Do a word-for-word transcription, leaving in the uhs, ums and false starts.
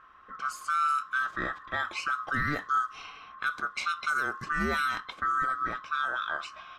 to see if it actually grew, in particular plant for your cows.